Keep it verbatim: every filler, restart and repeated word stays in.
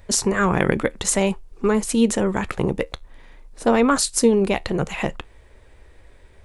Just now, I regret to say, my seeds are rattling a bit, so I must soon get another head.